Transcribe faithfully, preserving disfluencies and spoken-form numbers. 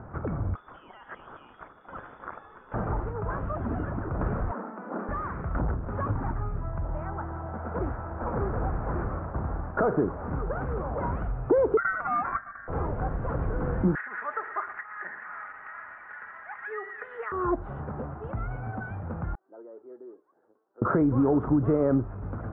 开始。Crazy old school jams.